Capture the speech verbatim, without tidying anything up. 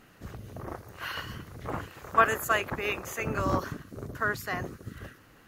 what it's like being single person